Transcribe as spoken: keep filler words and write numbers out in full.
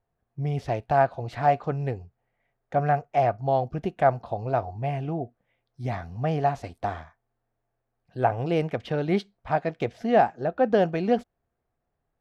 มีสายตาของชายคนหนึ่งกำลังแอบมองพฤติกรรมของเหล่าแม่ลูกอย่างไม่ละสายตาหลังเลนกับเชอริชพากันเก็บเสื้อแล้วก็เดินไปเลือก